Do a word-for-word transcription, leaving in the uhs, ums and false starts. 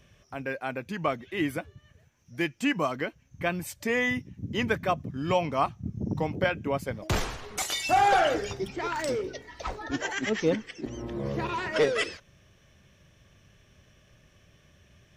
and a, and a tea bag is the tea bag can stay in the cup longer compared to Arsenal. Hey! Okay.